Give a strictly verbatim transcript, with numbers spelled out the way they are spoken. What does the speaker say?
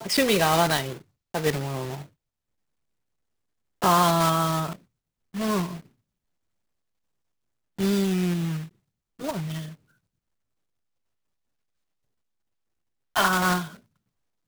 趣味が合わない食べるものの。ああ、うん。うーん。まあね。ああ。